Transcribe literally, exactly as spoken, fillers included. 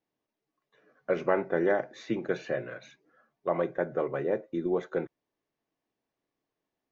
Es van tallar cinc escenes, la meitat del ballet i dues cançons.